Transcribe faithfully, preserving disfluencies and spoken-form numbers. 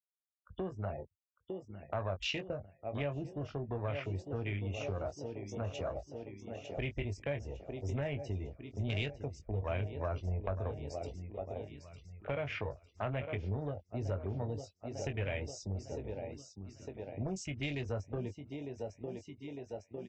Кто знает? Кто знает? А вообще-то, а я выслушал бы вашу историю еще раз, сначала. При пересказе, знаете ли, нередко всплывают важные подробности. Хорошо, она кивнула и задумалась, собираясь с мыслями. Мы сидели за столик.